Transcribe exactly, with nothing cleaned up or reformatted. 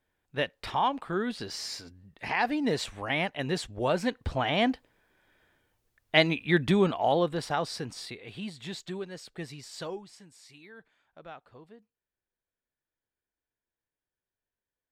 that Tom Cruise is having this rant and this wasn't planned? And you're doing all of this, how sincere? He's just doing this because he's so sincere about COVID?